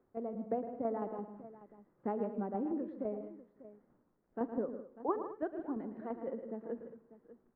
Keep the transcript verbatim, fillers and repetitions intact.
Weil er die Bestseller, das sei jetzt mal dahingestellt. Was für uns wirklich von Interesse ist, das ist